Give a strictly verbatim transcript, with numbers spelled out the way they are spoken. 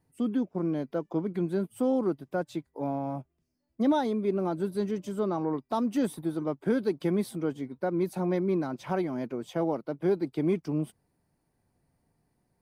sudu kurne ta kobi kimzen soro ta chik 어 니마 임비는 아주 전주 주소나로 담주 수도 봐 벼도 개미 순로지 다 미창매 미난 차량에도 최고다 벼도 개미 중